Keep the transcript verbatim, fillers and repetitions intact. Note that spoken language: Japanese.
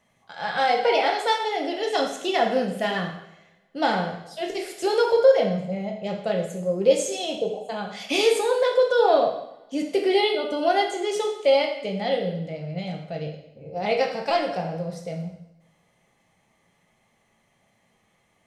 あ、あやっぱりあのさんがグルーさんを好きな分さ、まあ、正直普通のことでもね、やっぱりすごい嬉しいとかさ、えー、そんなことを言ってくれるの友達でしょってってなるんだよね、やっぱり。あれがかかるからどうしても。